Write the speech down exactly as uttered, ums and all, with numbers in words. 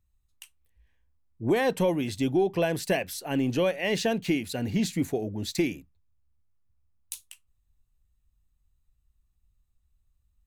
where tourists dey go climb steps and enjoy ancient caves and history for Ogun State.